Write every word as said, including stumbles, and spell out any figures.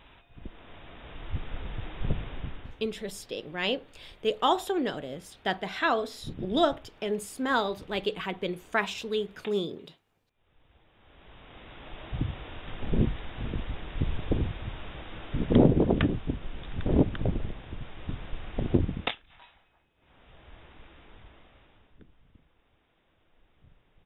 Interesting, right? They also noticed that the house looked and smelled like it had been freshly cleaned.